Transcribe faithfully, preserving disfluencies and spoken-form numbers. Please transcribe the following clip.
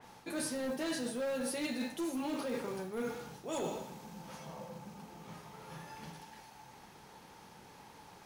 Que c'est un test, je dois essayer de tout vous montrer quand même. Wow.